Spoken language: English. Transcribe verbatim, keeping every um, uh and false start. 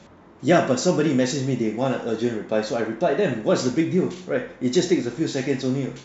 Yeah, but somebody messaged me they want an urgent reply, so I replied them. What's the big deal, right? It just takes a few seconds only.